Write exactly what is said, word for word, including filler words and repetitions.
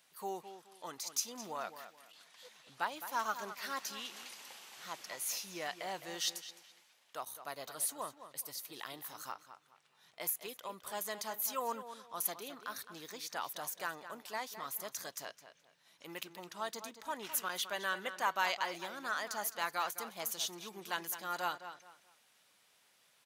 und Teamwork. Beifahrerin Kathi hat es hier erwischt. Doch bei der Dressur ist es viel einfacher. Es geht um Präsentation, außerdem achten die Richter auf das Gang- und Gleichmaß der Tritte. Im Mittelpunkt heute die Pony-Zweispänner, mit dabei Aljana Altersberger aus dem hessischen Jugendlandeskader.